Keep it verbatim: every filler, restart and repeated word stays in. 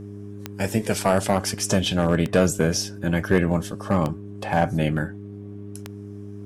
I think the Firefox extension already does this, and I created one for Chrome, Tab Namer.